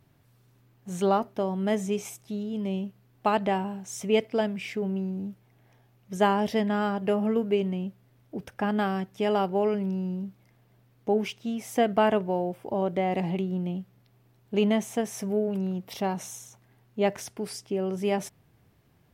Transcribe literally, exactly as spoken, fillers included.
Zlato mezi stíny padá, světlem šumí, vzářená do hlubiny, utkaná těla volní, pouští se barvou v óder hlíny, line se svůní třas, jak spustil z jas.